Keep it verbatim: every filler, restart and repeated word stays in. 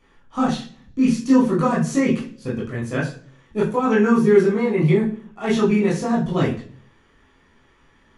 "Hush! Be still, for God's sake!" said the princess. "If father knows there is a man in here, I shall be in a sad plight."